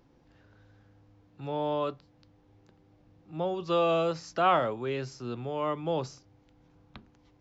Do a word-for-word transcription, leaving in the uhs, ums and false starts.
Mow, mow the stall with more moss.